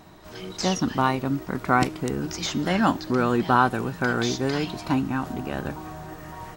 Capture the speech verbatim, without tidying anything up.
Doesn't bite them or try to. They don't really bother with her either. They just hang out together.